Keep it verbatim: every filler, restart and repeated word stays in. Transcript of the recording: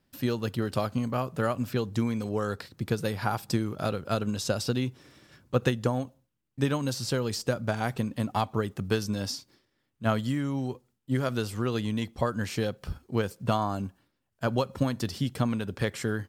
field like you were talking about. They're out in the field doing the work because they have to out of out of necessity, but they don't they don't necessarily step back and, and operate the business. Now you you have this really unique partnership with Don. At what point did he come into the picture?